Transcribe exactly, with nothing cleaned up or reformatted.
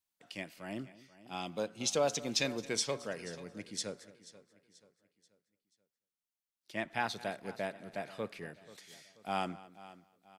can't frame. Um, but he still has to contend with this hook right here, with Nicky's hook. Can't pass with that with that with that hook here. Um,